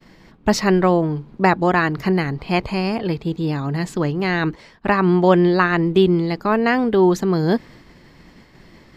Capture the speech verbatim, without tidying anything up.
ประชันโรงแบบโบราณขนาดแท้ๆเลยทีเดียวนะสวยงามรำบนลานดินแล้วก็นั่งดูเสมอ